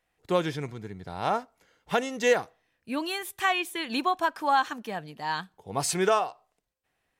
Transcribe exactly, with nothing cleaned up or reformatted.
도와주시는 분들입니다. 환인제약, 용인 스타일스 리버파크와 함께합니다. 고맙습니다.